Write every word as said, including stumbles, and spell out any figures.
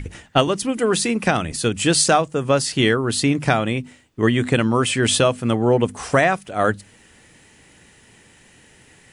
Uh, let's move to Racine County. So just south of us here, Racine County, where you can immerse yourself in the world of craft art.